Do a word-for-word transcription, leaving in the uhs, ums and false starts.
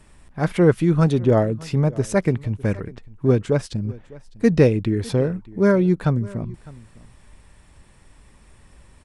After a few hundred yards, he met the second Confederate, who addressed him, "Good day, dear sir. Where are you coming from?"